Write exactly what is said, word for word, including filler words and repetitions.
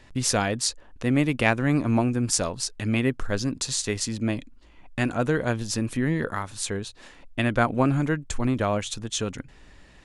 Besides, they made a gathering among themselves, and made a present to Stacy's mate, and other of his inferior officers, and about one hundred twenty dollars to the children.